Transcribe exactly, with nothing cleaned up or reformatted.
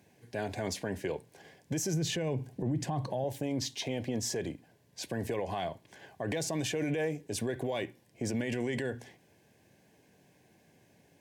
downtown Springfield. This is the show where we talk all things Champion City, Springfield, Ohio. Our guest on the show today is Rick White. He's a major leaguer.